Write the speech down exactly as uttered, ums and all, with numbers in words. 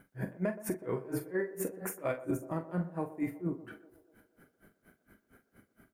Mexico has various excises on unhealthy food.